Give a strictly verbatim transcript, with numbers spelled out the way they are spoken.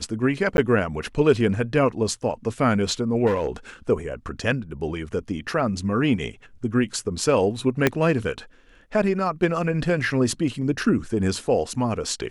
the Greek epigram which Politian had doubtless thought the finest in the world, though he had pretended to believe that the transmarini, the Greeks themselves, would make light of it, had he not been unintentionally speaking the truth in his false modesty.